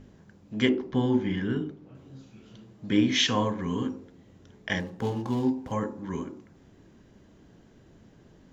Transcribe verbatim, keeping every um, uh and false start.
Gek Poh Ville Bayshore Road and Punggol Port Road